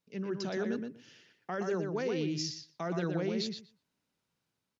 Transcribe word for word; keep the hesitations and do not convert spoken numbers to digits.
in retirement? Are there ways, are there ways